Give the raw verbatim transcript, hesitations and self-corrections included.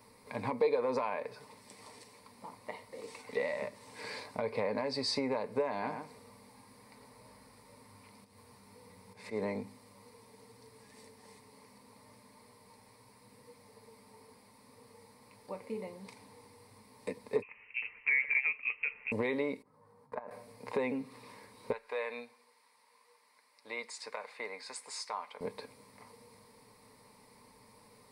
And how big are those eyes? About that big. Yeah. Okay, and as you see that there, feeling what feeling? It, it really that thing that then leads to that feeling. It's just the start of it.